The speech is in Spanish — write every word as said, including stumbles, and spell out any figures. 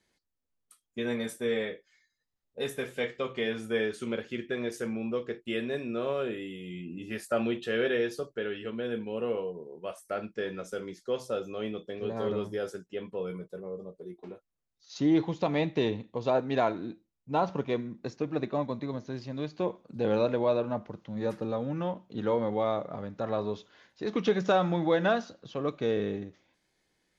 tienen este, este efecto que es de sumergirte en ese mundo que tienen, ¿no? Y, y está muy chévere eso, pero yo me demoro bastante en hacer mis cosas, ¿no? Y no tengo todos los Claro. días el tiempo de meterme a ver una película. Sí, justamente. O sea, mira, l- nada más porque estoy platicando contigo, me estás diciendo esto, de verdad le voy a dar una oportunidad a la uno y luego me voy a aventar las dos. Sí, escuché que estaban muy buenas, solo que